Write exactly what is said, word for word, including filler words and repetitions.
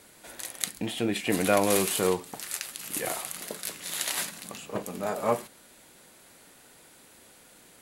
instantly stream and download, so yeah. Let's open that up.